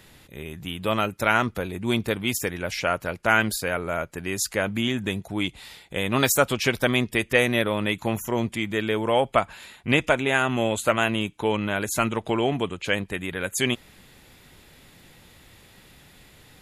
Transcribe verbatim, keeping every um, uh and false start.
eh, di Donald Trump, le due interviste rilasciate al Times e alla tedesca Bild, in cui eh, non è stato certamente tenero nei confronti dell'Europa. Ne parliamo stamani con Alessandro Colombo, docente di relazioni